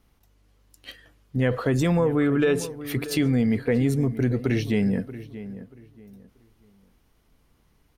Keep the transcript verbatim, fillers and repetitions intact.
Необходимо выявлять эффективные механизмы предупреждения.